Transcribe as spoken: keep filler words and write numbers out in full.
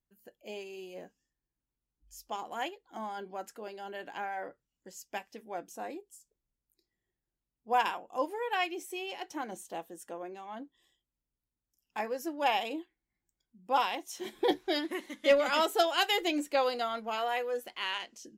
a spotlight on what's going on at our respective websites. Wow, over at I D C, a ton of stuff is going on. I was away, but there were also other things going on while I was at